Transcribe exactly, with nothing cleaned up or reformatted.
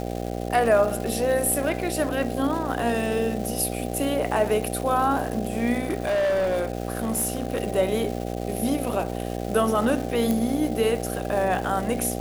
Alors, je- c'est vrai que j'aimerais bien euh, discuter avec toi du euh, principe d'aller vivre dans un autre pays, d'être euh, un expat